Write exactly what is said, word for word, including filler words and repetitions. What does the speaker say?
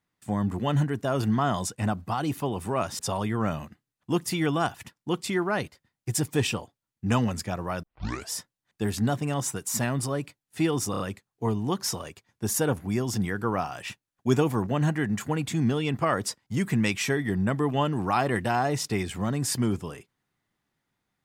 Formed one hundred thousand miles and a body full of rust, it's all your own. Look to your left. Look to your right. It's official. No one's got to ride this. There's nothing else that sounds like, feels like, or looks like the set of wheels in your garage. With over one hundred twenty-two million parts, you can make sure your number one ride or die stays running smoothly.